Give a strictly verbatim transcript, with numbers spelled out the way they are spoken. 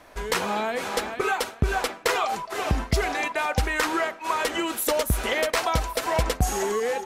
Right? Black, black, no. Trinidad, me wreck my youth, so stay back from it.